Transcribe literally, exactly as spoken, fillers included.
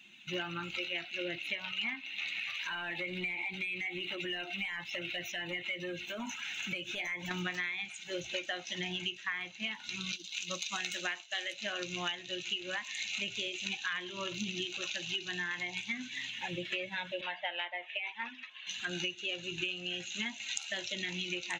जो उमंग पे के आप लोग अच्छे होंगे। और नैना जी के ब्लॉग में आप सबका स्वागत है दोस्तों। देखिए आज हम बनाए दोस्तों, तब से नहीं दिखाए थे, वो फ़ोन पे बात कर रहे थे और मोबाइल तो ठीक हुआ। देखिए इसमें आलू और भिंडी को सब्जी बना रहे हैं। और देखिए यहाँ पे मसाला रखे हैं हम, देखिए अभी देंगे इसमें, तब से नहीं दिखा